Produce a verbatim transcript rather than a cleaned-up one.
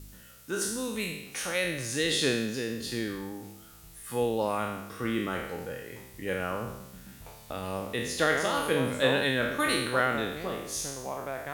This movie transitions into full-on pre-Michael Bay, you know? Uh, it starts off in, in, in a pretty grounded place. Turn the water back on.